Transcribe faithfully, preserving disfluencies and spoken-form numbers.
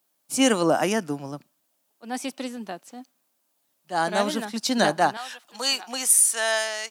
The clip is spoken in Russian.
А я думала. У нас есть презентация. Да, правильно? Она уже включена, да. да. Она уже включена. Мы, мы с